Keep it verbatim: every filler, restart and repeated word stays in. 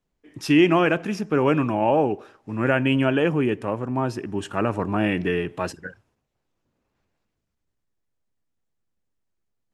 Sí, no, era triste, pero bueno, no, uno era niño Alejo y de todas formas buscaba la forma de, de pasar.